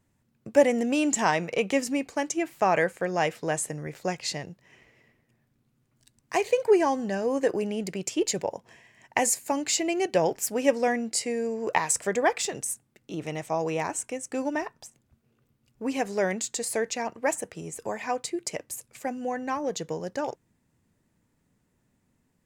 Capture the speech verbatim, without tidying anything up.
But in the meantime, it gives me plenty of fodder for life lesson reflection. I think we all know that we need to be teachable. As functioning adults, we have learned to ask for directions, even if all we ask is Google Maps. We have learned to search out recipes or how-to tips from more knowledgeable adults.